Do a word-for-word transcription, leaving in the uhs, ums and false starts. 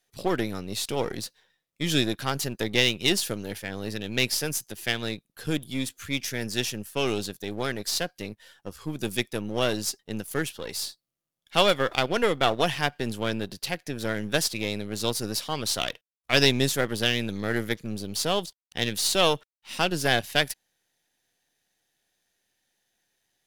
reporting on these stories. Usually the content they're getting is from their families, and it makes sense that the family could use pre-transition photos if they weren't accepting of who the victim was in the first place. However, I wonder about what happens when the detectives are investigating the results of this homicide. Are they misrepresenting the murder victims themselves? And if so, how does that affect